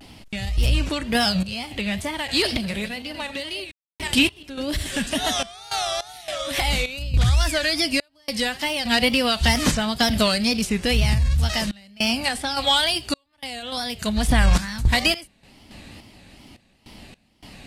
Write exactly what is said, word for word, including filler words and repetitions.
Ya, ya hibur dong ya dengan cara yuk dengerin Radio Mandalika gitu. Hey, selamat sore juga buat Jaka yang ada di Wakan sama kawan-kawannya di situ ya. Wakan Leneng. Assalamualaikum. Waalaikumsalam. Hadir